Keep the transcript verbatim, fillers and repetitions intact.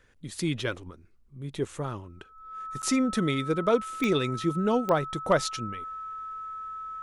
You see, gentlemen, Mitya frowned. It seemed to me that about feelings you've no right to question me.